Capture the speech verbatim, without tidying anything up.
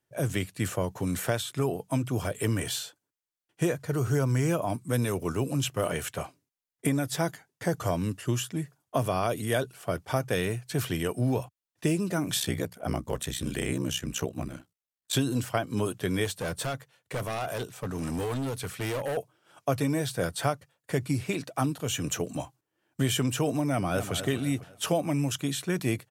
er vigtig for at kunne fastslå, om du har M S. Her kan du høre mere om, hvad neurologen spørger efter. En attack kan komme pludselig og vare i alt fra et par dage til flere uger. Det er ikke engang sikkert, at man går til sin læge med symptomerne. Tiden frem mod det næste attack kan vare alt fra nogle måneder til flere år, og det næste attack kan give helt andre symptomer. Hvis symptomerne er meget forskellige, tror man måske slet ikke,